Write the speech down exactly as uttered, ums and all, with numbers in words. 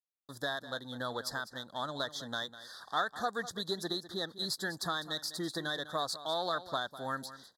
of that, letting you know what's happening on election night. Our coverage begins at eight p m Eastern Time next Tuesday night across all our platforms.